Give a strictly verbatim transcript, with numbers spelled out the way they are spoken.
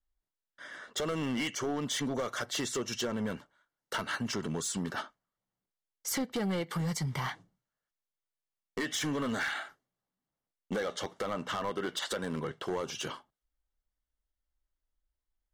저는 이 좋은 친구가 같이 있어주지 않으면 단 한 줄도 못 씁니다. 술병을 보여준다. 이 친구는 내가 적당한 단어들을 찾아내는 걸 도와주죠.